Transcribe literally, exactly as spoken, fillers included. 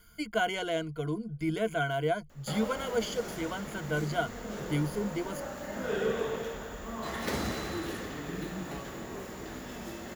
कार्यालयांकडून दिल्या जाणाऱ्या जीवनावश्यक सेवांचा दर्जा दिवसेंदिवस